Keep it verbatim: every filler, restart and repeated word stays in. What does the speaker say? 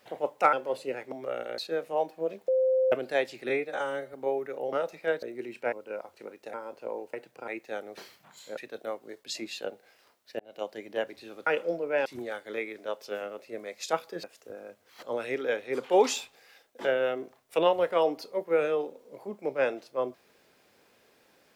nog wat taken als direct om uh, verantwoording. We hebben een tijdje geleden aangeboden om matigheid. Uh, jullie bij de actualiteiten over te praten en hoe uh, zit het nou weer precies. En ik zei net al tegen Debbie, het is over het onderwerp tien jaar geleden dat, uh, dat hiermee gestart is. Het heeft uh, al een hele, hele poos. Uh, van de andere kant ook weer een heel goed moment, want